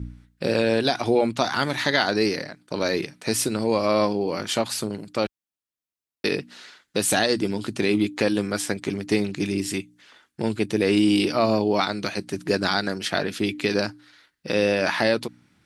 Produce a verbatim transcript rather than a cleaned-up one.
آه لا، هو مط... عامل حاجة عادية يعني طبيعية، تحس ان هو اه هو شخص من منطقة، بس عادي ممكن تلاقيه بيتكلم مثلا كلمتين انجليزي، ممكن تلاقيه اه هو عنده حتة جدعنة مش عارف ايه كده. آه حياته